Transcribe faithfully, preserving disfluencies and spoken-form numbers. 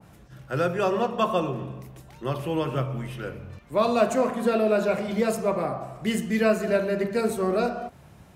Hele bir anlat bakalım. Nasıl olacak bu işler? Vallahi çok güzel olacak İlyas Baba. Biz biraz ilerledikten sonra